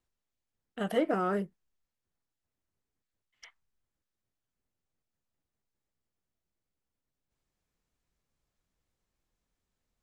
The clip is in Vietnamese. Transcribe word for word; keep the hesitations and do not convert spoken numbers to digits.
À thấy rồi.